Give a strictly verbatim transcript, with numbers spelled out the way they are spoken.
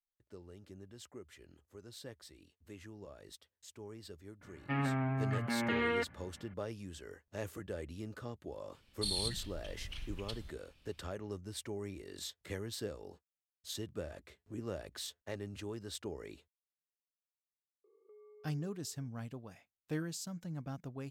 The link in the description for the sexy, visualized stories of your dreams. The next story is posted by user Aphrodite in Kapwa from r slash erotica. The title of the story is Carousel. Sit back, relax, and enjoy the story. I notice him right away. There is something about the way